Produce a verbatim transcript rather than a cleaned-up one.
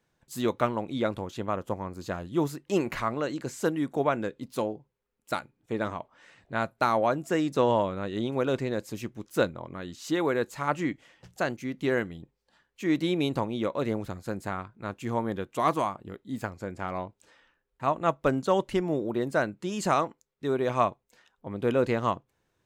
只有刚龙一羊头先发的状况之下，又是硬扛了一个胜率过半的一周，赞，非常好。那打完这一周哦，那也因为乐天的持续不振哦，那以些微的差距暂居第二名，距第一名统一有 二点五 场胜差，那距后面的爪爪有一场胜差咯。好，那本周天母五连战第一场六月六号，我们对乐天哈，